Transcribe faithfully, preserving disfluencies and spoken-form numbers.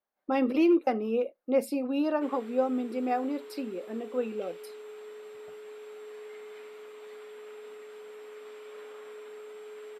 Mae'n flin gynni, nes i wir anghofio mynd i mewn i'r tŷ yn y gwaelod.